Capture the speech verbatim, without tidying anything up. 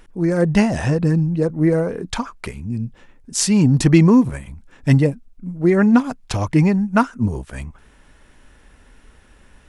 We are dead, and yet we are talking, and seem to be moving, and yet we are not talking and not moving.